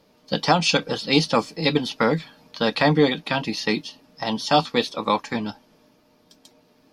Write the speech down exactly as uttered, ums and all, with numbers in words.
The township is east of Ebensburg, the Cambria county seat, and southwest of Altoona.